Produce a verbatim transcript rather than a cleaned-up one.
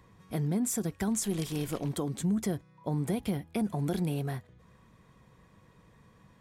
en mensen de kans willen geven om te ontmoeten, ontdekken en ondernemen.